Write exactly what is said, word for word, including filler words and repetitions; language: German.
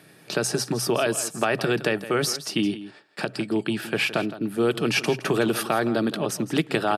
Klassismus so als weitere Diversity-Kategorie verstanden wird und strukturelle Fragen damit aus dem Blick geraten.